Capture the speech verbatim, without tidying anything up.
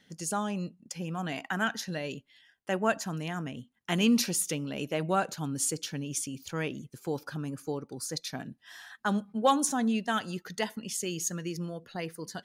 the design team on it. And actually, they worked on the A M I. And interestingly, they worked on the Citroen E C three, the forthcoming affordable Citroen. And once I knew that, you could definitely see some of these more playful touches.